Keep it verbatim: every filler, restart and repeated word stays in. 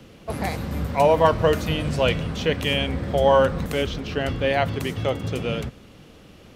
Okay. All of our proteins like chicken, pork, fish, and shrimp, they have to be cooked to the